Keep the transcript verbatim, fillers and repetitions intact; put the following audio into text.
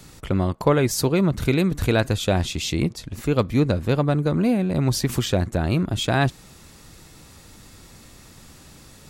כלומר, כל האיסורים מתחילים בתחילת השעה השישית. לפי רבי יהודה ורבן גמליאל, הם הוסיפו שעתיים. השעה